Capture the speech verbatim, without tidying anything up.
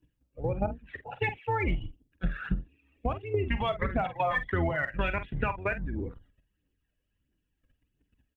What happened? What's that free? What do you want me to talk about I'm still wearing? So that's a double-ended one.